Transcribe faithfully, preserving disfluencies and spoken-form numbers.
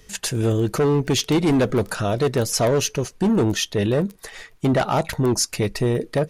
Wirkung besteht in der Blockade der Sauerstoffbindungsstelle in der Atmungskette der